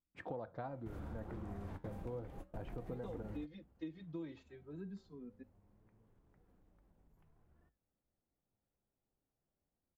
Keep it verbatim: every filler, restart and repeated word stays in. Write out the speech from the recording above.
Escolacado, né, aquele cantor. Acho que eu tô não, lembrando. Teve, teve dois, teve dois absurdos.